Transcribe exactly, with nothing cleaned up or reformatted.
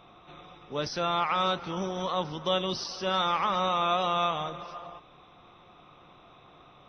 وساعاته أفضل الساعات.